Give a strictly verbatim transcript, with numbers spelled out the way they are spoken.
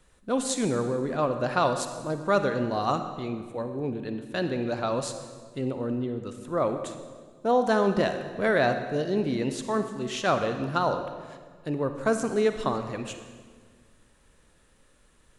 No sooner were we out of the house, but my brother-in-law, being before wounded in defending the house, in or near the throat, fell down dead, whereat the Indians scornfully shouted and howled, and were presently upon him,